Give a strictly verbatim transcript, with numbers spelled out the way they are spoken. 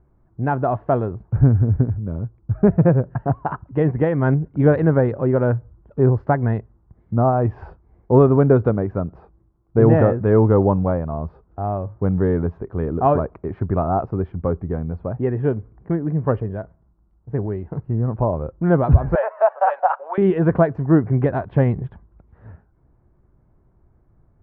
Nav that off, fellas. No. Game's the game, man. You gotta innovate, or you gotta it'll stagnate. Nice. Although the windows don't make sense. They all go. They all go one way in ours. Oh. When realistically it looks oh. like it should be like that, so they should both be going this way. Yeah, they should. Can we? We can probably change that. I say we. You're not part of it. No, but I'm saying we as a collective group can get that changed.